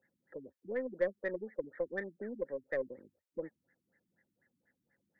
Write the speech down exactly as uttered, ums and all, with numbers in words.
For the spring destination for unbeatable savings.